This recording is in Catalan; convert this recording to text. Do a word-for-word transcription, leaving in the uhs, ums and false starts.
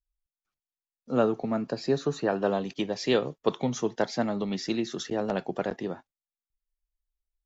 La documentació social de la liquidació pot consultar-se en el domicili social de la cooperativa.